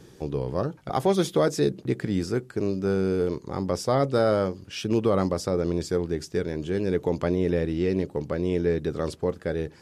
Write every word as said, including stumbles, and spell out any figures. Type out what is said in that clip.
Moldova. A fost o situație de criză când ambasada, și nu doar ambasada, Ministerul de Externe în genere, companiile aeriene, companiile de transport care